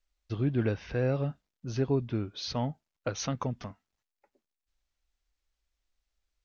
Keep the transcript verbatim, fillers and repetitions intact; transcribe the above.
Rue de la Fère, zéro deux, cent à Saint-Quentin